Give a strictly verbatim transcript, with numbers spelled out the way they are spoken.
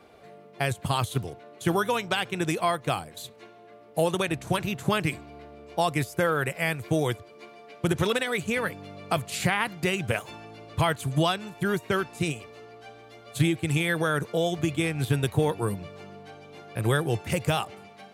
as possible. So we're going back into the archives all the way to twenty twenty, August third and fourth, for the preliminary hearing of Chad Daybell, parts one through thirteen. So you can hear where it all begins in the courtroom and where it will pick up